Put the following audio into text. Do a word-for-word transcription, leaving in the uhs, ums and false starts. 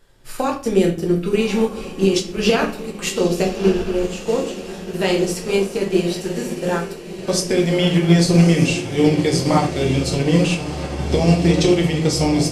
fortemente no turismo e este projeto, que custou sete mil e quinhentos contos, vem na sequência deste desiderato. Posso ter de mim de Lourenço Domingos, eu não conheço marca de Lourenço Domingos, então tem a reivindicação